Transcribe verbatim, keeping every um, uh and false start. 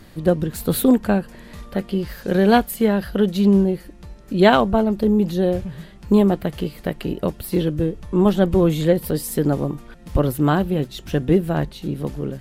w dobrych stosunkach, takich relacjach rodzinnych. Ja obalam ten mit, że nie ma takich, takiej opcji, żeby można było źle coś z synową porozmawiać, przebywać i w ogóle.